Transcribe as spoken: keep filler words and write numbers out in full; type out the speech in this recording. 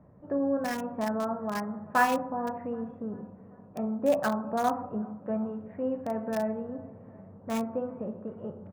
two nine seven one five four three C and date of birth is twenty-three February nineteen sixty-eight.